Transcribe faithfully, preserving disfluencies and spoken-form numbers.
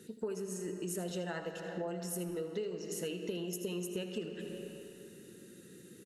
coisas exageradas que tu olha e dizer, meu Deus, isso aí tem isso, tem isso, tem aquilo.